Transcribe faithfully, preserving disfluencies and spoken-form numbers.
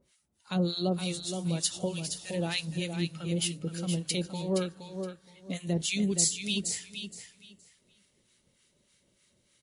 I love you so much, Holy Spirit. I give you permission to come and take over, and that you would speak